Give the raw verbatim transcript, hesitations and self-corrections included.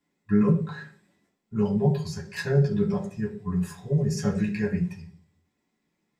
Bloch leur montre sa crainte de partir pour le front et sa vulgarité.